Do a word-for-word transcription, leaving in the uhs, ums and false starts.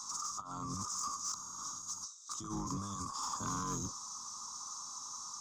Han skilled men. Hej.